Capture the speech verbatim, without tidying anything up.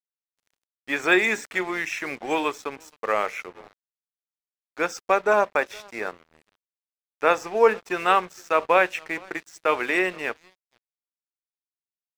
и заискивающим голосом спрашивал: «Господа почтенные, дозвольте нам с собачкой представление».